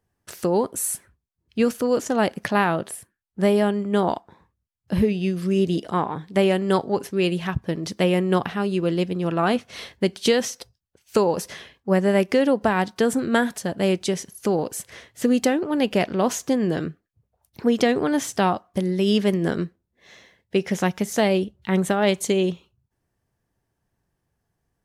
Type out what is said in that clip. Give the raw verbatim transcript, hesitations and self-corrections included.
thoughts. Your thoughts are like the clouds. They are not who you really are. They are not what's really happened. They are not how you are living your life. They're just thoughts. Whether they're good or bad, it doesn't matter. They are just thoughts. So we don't want to get lost in them. We don't want to start believing them. Because like I say, anxiety,